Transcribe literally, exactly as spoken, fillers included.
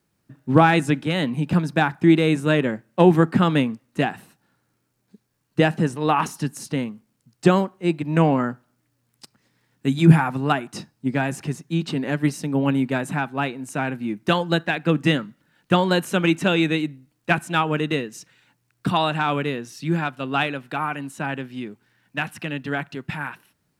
rise again. He comes back three days later, overcoming death. Death has lost its sting. Don't ignore that you have light, you guys, because each and every single one of you guys have light inside of you. Don't let that go dim. Don't let somebody tell you that you, that's not what it is. Call it how it is. You have the light of God inside of you. That's going to direct your path.